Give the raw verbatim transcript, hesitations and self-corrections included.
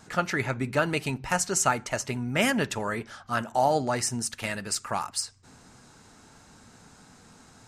country have begun making pesticide testing mandatory on all licensed cannabis crops.